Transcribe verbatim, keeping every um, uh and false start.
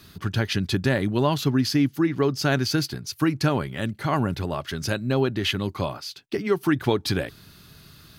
Protection Today will also receive free roadside assistance, free towing, and car rental options at no additional cost. Get your free quote today.